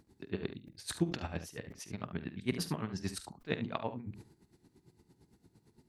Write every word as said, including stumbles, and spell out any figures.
äh, Scooter heißt sie ja jetzt, genau. Jedes Mal, wenn sie Scooter in die Augen